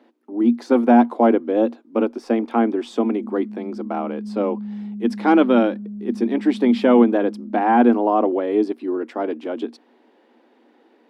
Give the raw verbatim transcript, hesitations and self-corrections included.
reeks of that quite a bit, but at the same time, there's so many great things about it. So it's kind of a, it's an interesting show in that it's bad in a lot of ways if you were to try to judge it.